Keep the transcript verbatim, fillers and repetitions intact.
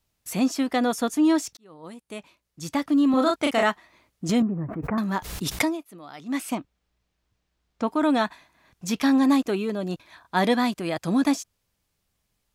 専修科の卒業式を終えて自宅に戻ってから準備の時間はいっかげつもありません。ところが時間がないというのにアルバイトや友達